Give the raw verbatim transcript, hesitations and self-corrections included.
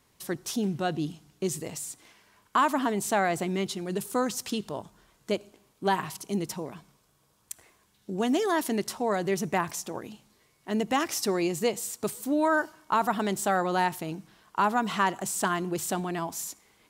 for Team Bubby is this. Abraham and Sarah, as I mentioned, were the first people that laughed in the Torah. When they laugh in the Torah, there's a backstory. And the backstory is this. Before Abraham and Sarah were laughing, Abraham had a son with someone else.